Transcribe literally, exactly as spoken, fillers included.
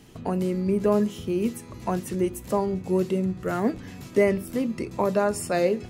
on a medium heat until it turns golden brown. Then flip the other side